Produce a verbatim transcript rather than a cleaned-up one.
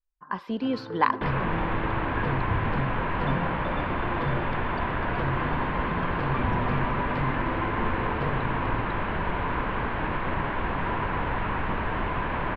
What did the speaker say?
a Sirius Black.